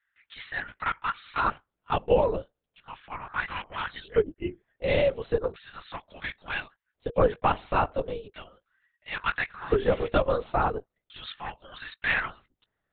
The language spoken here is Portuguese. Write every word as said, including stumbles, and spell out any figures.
que serve para passar a bola de uma forma mais fácil. É, você não precisa só correr com ela, você pode passar também. Então, é uma tecnologia muito avançada que os Falcons esperam